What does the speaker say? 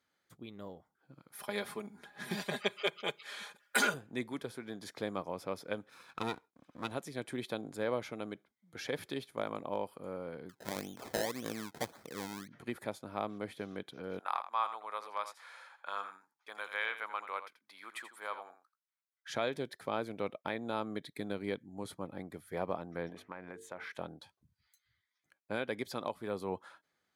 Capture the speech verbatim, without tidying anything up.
We know. Frei erfunden. Nee, gut, dass du den Disclaimer raushaust. Ähm, aber man hat sich natürlich dann selber schon damit beschäftigt, weil man auch äh, keinen Corden im, im Briefkasten haben möchte mit äh, einer Abmahnung oder sowas. Ähm, generell, wenn man dort die YouTube-Werbung schaltet quasi und dort Einnahmen mit generiert, muss man ein Gewerbe anmelden, ist mein letzter Stand. Äh, da gibt es dann auch wieder so